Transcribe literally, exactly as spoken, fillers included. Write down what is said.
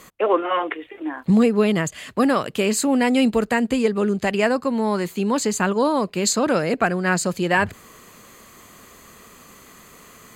Egunon, Cristina. Muy buenas. Bueno, que es un año importante y el voluntariado, como decimos, es algo que es oro, ¿eh? Para una sociedad